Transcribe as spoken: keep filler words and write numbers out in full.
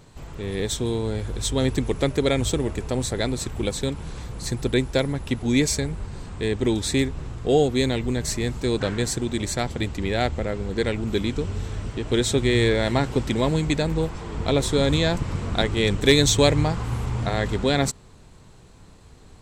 Eh, eso es, es sumamente importante para nosotros porque estamos sacando de circulación ciento treinta armas que pudiesen eh, producir o bien algún accidente o también ser utilizadas para intimidar, para cometer algún delito. Y es por eso que además continuamos invitando a la ciudadanía a que entreguen su arma, a que puedan hacer